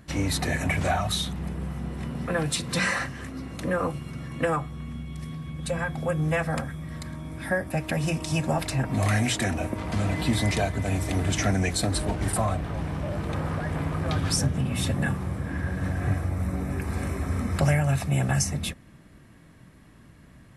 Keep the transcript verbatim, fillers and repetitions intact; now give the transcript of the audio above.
Keys to enter the house? No, no, no. Jack would never hurt Victor. He, he loved him. No, I understand that. I'm not accusing Jack of anything. We're just trying to make sense of what we find. There's something you should know. Blair left me a message.